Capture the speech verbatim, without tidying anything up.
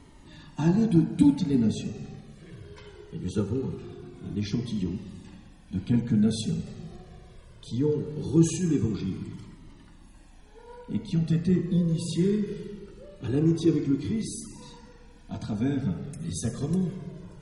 Allez de toutes les nations. Et nous avons un échantillon de quelques nations qui ont reçu l'Évangile et qui ont été initiées à l'amitié avec le Christ à travers les sacrements,